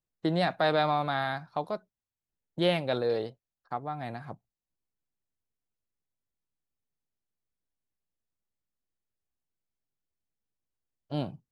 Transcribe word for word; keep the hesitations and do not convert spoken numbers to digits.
ทีเนี้ยไปไปมามาเขาก็แย่งกันเลยครับว่าไงนะครับอืม